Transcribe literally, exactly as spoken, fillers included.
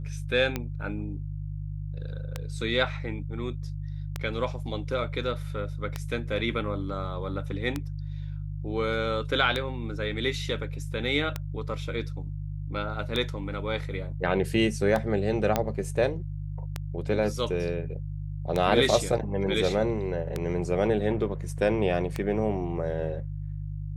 باكستان، عن آه، سياح هن- هنود كانوا راحوا في منطقة كده في في باكستان تقريبا، ولا ولا في الهند، وطلع عليهم زي ميليشيا باكستانية وطرشقتهم، ما قتلتهم من أبو آخر يعني. يعني في سياح من الهند راحوا باكستان وطلعت بالظبط. آه، انا عارف ميليشيا اصلا ان من ميليشيا. زمان ان من زمان الهند وباكستان يعني في بينهم آه،